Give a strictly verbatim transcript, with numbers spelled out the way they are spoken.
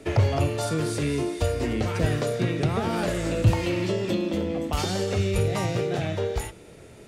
Susi dicantik